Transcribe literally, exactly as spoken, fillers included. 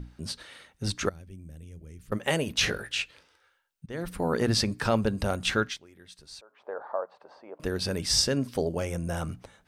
is driving many away from any church. Therefore, it is incumbent on church leaders to search their hearts to see if there is any sinful way in them